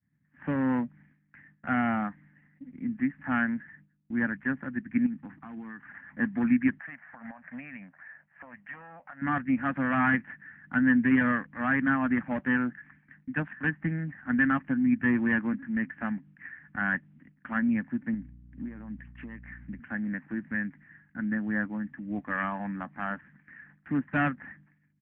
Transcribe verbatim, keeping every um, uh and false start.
So uh, in this time, we are just at the beginning of our uh, Bolivia trip for month meeting. So Joe and Martin has arrived, and then they are right now at the hotel, just resting. And then after midday, we are going to make some uh, climbing equipment. We are going to check the climbing equipment, and then we are going to walk around La Paz to start